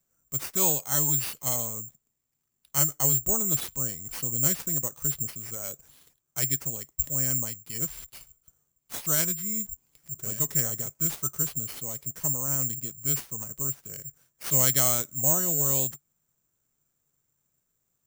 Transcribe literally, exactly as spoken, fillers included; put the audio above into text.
But still, I was uh, I'm, I was born in the spring, so the nice thing about Christmas is that I get to, like, plan my gift strategy. Okay. Like, okay, I got this for Christmas, so I can come around and get this for my birthday. So I got Mario World,